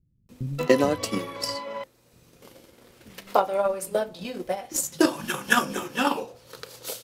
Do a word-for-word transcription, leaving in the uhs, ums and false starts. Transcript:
in our tears. Father always loved you best. No, no, no, no, no.